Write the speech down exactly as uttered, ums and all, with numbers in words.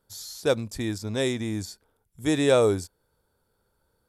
seventies and eighties videos.